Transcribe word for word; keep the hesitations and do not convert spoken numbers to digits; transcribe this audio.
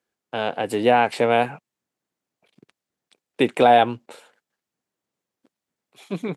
อ่าอาจจะยากใช่ไหมติดแกลม